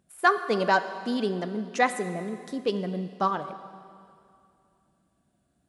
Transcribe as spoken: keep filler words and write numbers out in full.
Something about feeding them and dressing them and keeping them in bonnet.